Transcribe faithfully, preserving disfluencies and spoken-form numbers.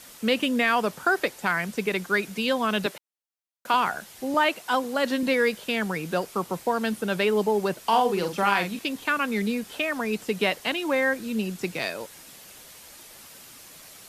making now the perfect time to get a great deal on a dependable car. Like a legendary Camry built for performance and available with all-wheel drive, you can count on your new Camry to get anywhere you need to go.